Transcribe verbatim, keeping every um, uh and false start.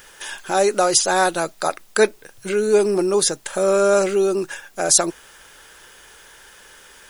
ហើយដោយសារតែគាត់គិតរឿងមនុស្សធម៌រឿងសង្គម